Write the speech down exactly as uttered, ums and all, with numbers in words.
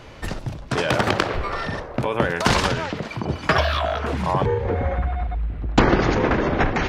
Yeah. Both right here. Both right here. Uh-huh.